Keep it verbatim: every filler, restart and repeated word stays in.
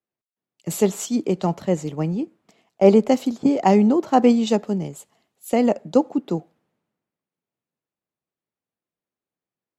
Celle-ci étant très éloignée, elle est affiliée à une autre abbaye japonaise, celle d'Hokuto.